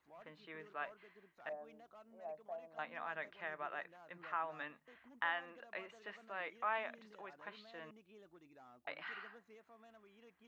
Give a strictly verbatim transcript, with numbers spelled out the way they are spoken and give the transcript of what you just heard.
and she was like, um, yeah, saying, like, you know, I don't care about like empowerment, and it's just like I just always question. Like,